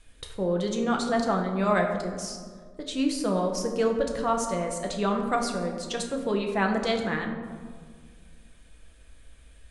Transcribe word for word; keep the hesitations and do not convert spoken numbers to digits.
For did you not let on in your evidence that you saw Sir Gilbert Carstairs at yon crossroads just before you found the dead man?